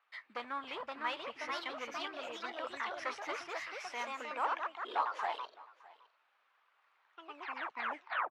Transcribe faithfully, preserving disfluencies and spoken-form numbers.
Then only my system will be able to access this sample.log file.